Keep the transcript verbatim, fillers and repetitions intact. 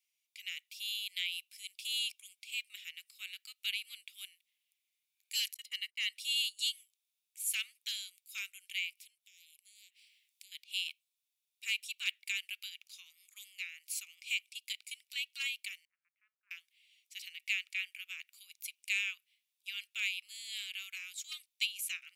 ขณะที่ในพื้นที่กรุงเทพมหานครและก็ปริมณฑลเกิดสถานการณ์ที่ยิ่งซ้ำเติมความรุนแรงขึ้นไปเมื่อเกิดเหตุภัยพิบัติการระเบิดของโรงงานสองแห่งที่เกิดขึ้นใกล้ๆกันท่ามกลางสถานการณ์การระบาดโควิด สิบเก้า ย้อนไปเมื่อราวๆช่วงตีสาม